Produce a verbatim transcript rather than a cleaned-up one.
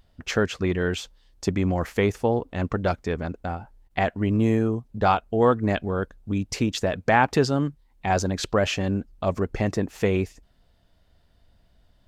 church leaders to be more faithful and productive. And uh, at renew dot org network, we teach that baptism as an expression of repentant faith